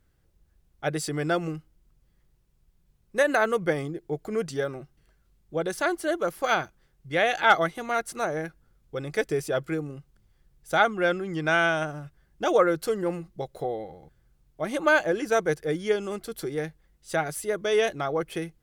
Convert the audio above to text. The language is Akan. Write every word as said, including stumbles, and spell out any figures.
adesemena mu. Ne nna no bɛn okunu deɛ no, wɔde santere bɛfaa beae a ɔhemmaa tenaeɛ wɔ ne nkataasiabere mu. Saa mmerɛ no nyinaa na wɔreto nnwom bɔkɔɔ. Ɔhemmaa Elizabeth ayie no ntotoeɛ hyɛ aseɛ bɛyɛ nnaawɔtwe